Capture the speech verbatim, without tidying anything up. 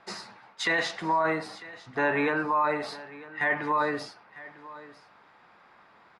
chest voice, the real voice, head voice.